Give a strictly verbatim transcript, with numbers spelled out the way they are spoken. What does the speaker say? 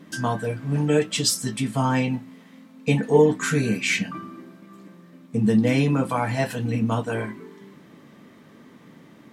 Mother who nurtures the divine in all creation, in the name of our Heavenly Mother,